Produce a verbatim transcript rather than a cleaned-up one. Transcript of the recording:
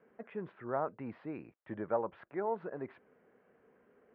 actions throughout D C to develop skills and experience.